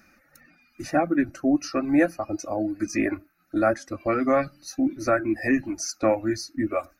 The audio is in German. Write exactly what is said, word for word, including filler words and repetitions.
„Ich habe den Tod schon mehrfach ins Auge gesehen“, leitete Holger zu seinen Heldenstorys über.